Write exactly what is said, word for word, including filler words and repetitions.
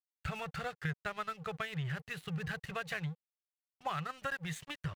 ପ୍ରଥମ ଥର କ୍ରେତାମାନଙ୍କ ପାଇଁ ରିହାତି ସୁବିଧା ଥିବା ଜାଣି ମୁଁ ଆନନ୍ଦରେ ବିସ୍ମିତ।